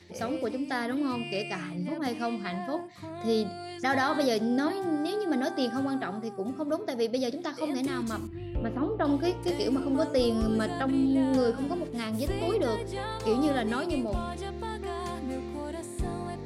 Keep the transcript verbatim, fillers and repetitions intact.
Cuộc sống của chúng ta, đúng không? Kể cả hạnh phúc hay không hạnh phúc thì đâu đó bây giờ nói nếu như mà nói tiền không quan trọng thì cũng không đúng, tại vì bây giờ chúng ta không thể nào mà mà sống trong cái cái kiểu mà không có tiền, mà trong người không có một ngàn dính túi được, kiểu như là nói như một